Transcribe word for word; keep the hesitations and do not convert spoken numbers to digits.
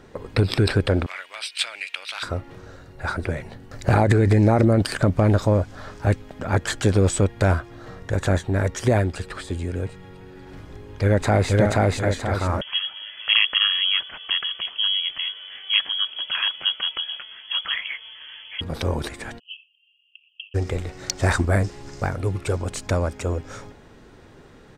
төлөвлөлөхөд танд бараг бас цааны дулаахан яханд байна. Аа тэгээд энэ нар мандал компанийнхоо ажилчид уусуудаа тэгээд цааш нь ажлын амжилт хүсэж ирээд тэгээд цаашаа цаашаа цаашаа болоо гэж байна. Эндэл сайхан байна. Баг нүгж бодтой болж байгаа.